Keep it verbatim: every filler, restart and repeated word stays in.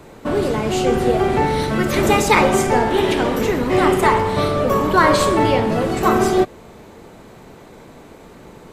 未来世界。为参加下一次的编程智能大赛，有不断训练和创新。